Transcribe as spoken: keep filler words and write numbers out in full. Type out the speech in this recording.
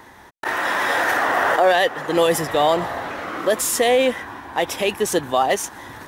Alright, the noise is gone. Let's say I take this advice